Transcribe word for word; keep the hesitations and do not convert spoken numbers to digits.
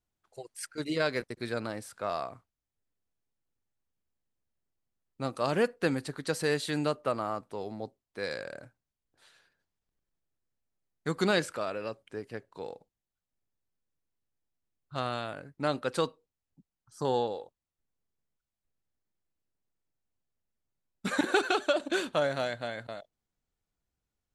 こう作り上げていくじゃないですか。なんかあれってめちゃくちゃ青春だったなと思って。よくないですかあれだって結構。はい。なんかちょっと、そう。はいはいはいはい。